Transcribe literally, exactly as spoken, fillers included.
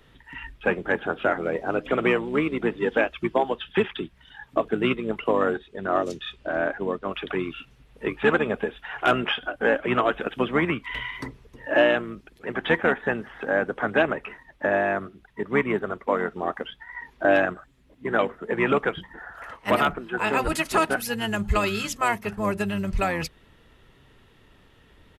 taking place on Saturday, and it's going to be a really busy event. We've almost fifty of the leading employers in Ireland uh, who are going to be exhibiting at this, and uh, you know, I, I suppose really, um, in particular since uh, the pandemic, um, it really is an employers' market. Um, you know, if you look at what and happened, I, I would have thought it was in an employees' market more than an employers'